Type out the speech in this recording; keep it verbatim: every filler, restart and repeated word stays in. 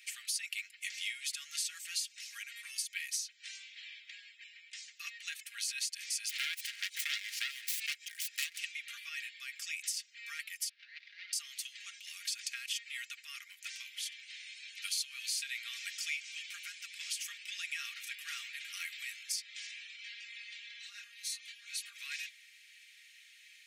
from sinking if used on the surface or in a crawl space. Uplift resistance is reflectors and can be provided by cleats, brackets, horizontal wood blocks attached near the bottom of the post. The soil sitting on the cleat will prevent the post from pulling out of the ground in high winds. Lateral support is provided